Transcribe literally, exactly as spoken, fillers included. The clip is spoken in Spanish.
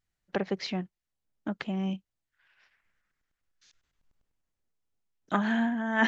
Perfección. Ok. Ah,